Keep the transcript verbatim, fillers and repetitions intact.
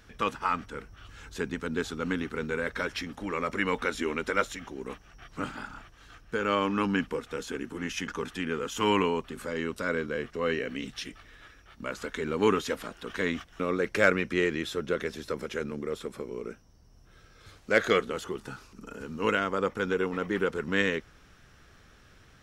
Todd Hunter. Se dipendesse da me li prenderei a calci in culo alla prima occasione, te l'assicuro. Però non mi importa se ripulisci il cortile da solo o ti fai aiutare dai tuoi amici. Basta che il lavoro sia fatto, ok? Non leccarmi i piedi, so già che ti sto facendo un grosso favore. D'accordo, ascolta. Ora vado a prendere una birra per me.